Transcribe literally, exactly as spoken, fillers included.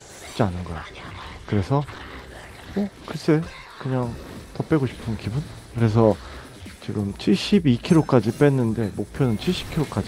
쉽지 않은 거야. 그래서 어? 글쎄 그냥 더 빼고 싶은 기분? 그래서 지금 칠십이 킬로그램까지 뺐는데 목표는 칠십 킬로그램까지